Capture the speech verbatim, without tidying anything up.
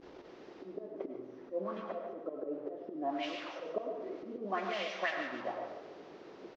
Idatziz komunikatzeko gaitasuna neurtzeko hiru maila ezarri dira.